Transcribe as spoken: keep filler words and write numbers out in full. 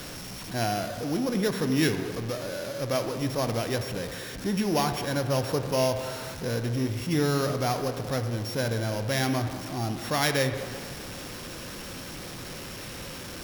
Uh, we want to hear from you about, about what you thought about yesterday. Did you watch N F L football? Uh, did you hear about what the president said in Alabama on Friday?